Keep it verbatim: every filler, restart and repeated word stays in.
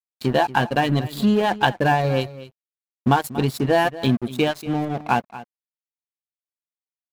atrae energía, atrae más felicidad, entusiasmo, a